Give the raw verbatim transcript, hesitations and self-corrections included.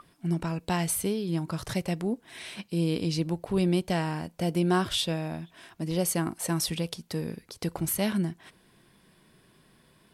on n'en parle pas assez, il est encore très tabou. Et, et j'ai beaucoup aimé ta, ta démarche. Euh, bah déjà, c'est un, c'est un sujet qui te, qui te concerne.